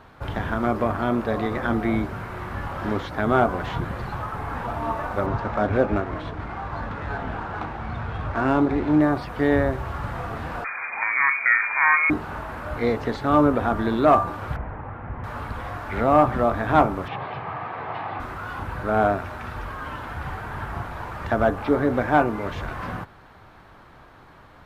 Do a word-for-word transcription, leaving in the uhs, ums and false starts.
که همه با هم در یک امری مجتمع باشید و متفرق نباشید. امر این است که اعتصام به حبل الله، راه راه حق باشد و توجه به حق باشد